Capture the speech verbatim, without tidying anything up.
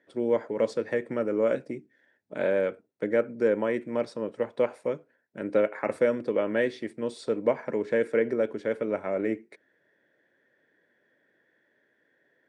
مطروح وراس الحكمة دلوقتي. آآ بجد مَيّة مرسى مطروح تحفة، أنت حرفيًا بتبقى ماشي في نُص البحر وشايف رجلك وشايف اللي حواليك.